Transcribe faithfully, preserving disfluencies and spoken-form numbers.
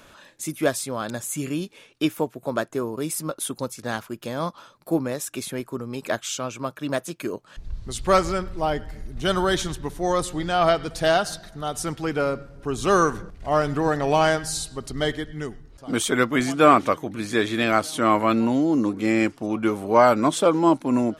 Situation en Syrie, effort pour combattre le terrorisme sous continent africain, commerce, questions économiques et changement climatique. Mister President, like generations before us, we now have the task not simply to preserve our enduring alliance, but to make it new. Monsieur le Président, tant que plusieurs générations avant nous, nous gagnons pour devoir non seulement pour nous